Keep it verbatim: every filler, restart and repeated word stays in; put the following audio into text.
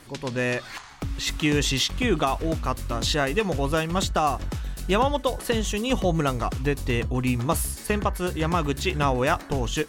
ことで四球四死球が多かった試合でもございました。山本選手にホームランが出ております。先発山口直哉投手、